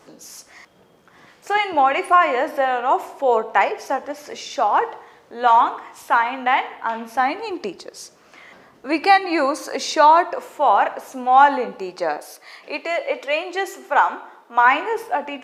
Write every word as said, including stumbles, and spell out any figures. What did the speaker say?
So in modifiers there are of four types, that is short, long, signed and unsigned integers. We can use short for small integers. It, it ranges from minus thirty-two